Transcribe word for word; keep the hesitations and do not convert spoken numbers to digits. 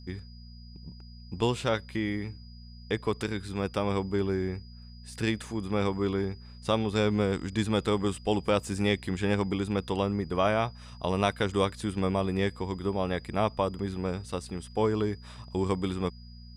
Bolšáky, ekotrh sme tam robili, street food sme robili. Samozrejme, vždy sme to robili v spolupráci s niekým, že nerobili sme to len my dvaja, ale na každú akciu sme mali niekoho, kto mal nejaký nápad, my sme sa s ním spojili a urobili sme